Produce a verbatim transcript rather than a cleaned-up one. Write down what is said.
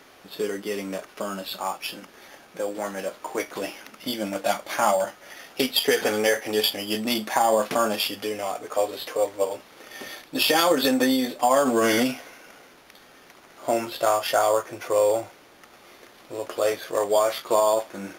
consider getting that furnace option. They'll warm it up quickly, even without power. Heat strip in an air conditioner, you need power. Furnace you do not, because it's twelve volt. The showers in these are roomy. Home style shower control. A little place for a washcloth and